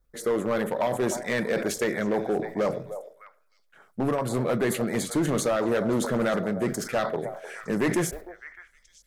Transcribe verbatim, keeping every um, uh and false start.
those running for office and at the state and local level. Moving on to some updates from the institutional side, we have news coming out of Invictus Capital. Invictus